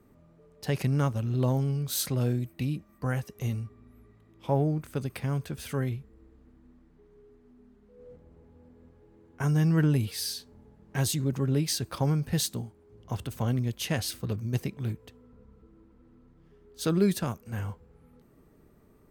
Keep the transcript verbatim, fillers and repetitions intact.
Take another long, slow, deep breath in. Hold for the count of three. And then release, as you would release a common pistol after finding a chest full of mythic loot. So loot up now.